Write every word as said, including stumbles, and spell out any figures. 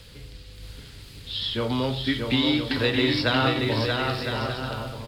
Sur mon pupitre, les arbres, les arbres.